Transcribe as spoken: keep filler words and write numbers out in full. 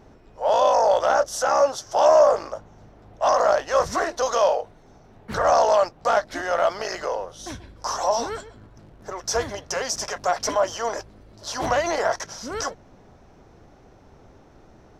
Oh, that sounds fun! Alright, you're free to go! Crawl on back to your amigos. Crawl? It'll take me days to get back to my unit. You maniac! You